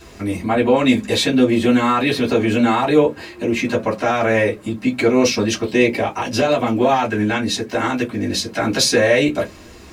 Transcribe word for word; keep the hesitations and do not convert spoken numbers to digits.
Mario Boni, essendo visionario, essendo stato visionario, è riuscito a portare il Picchio Rosso a discoteca già all'avanguardia negli anni settanta, quindi nel settantasei,